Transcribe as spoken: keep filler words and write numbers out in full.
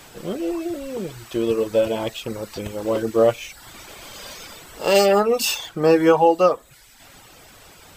Do a little of that action with the wire brush. And maybe it'll hold up.